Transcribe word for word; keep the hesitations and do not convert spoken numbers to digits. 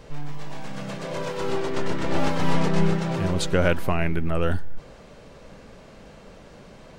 And let's go ahead and find another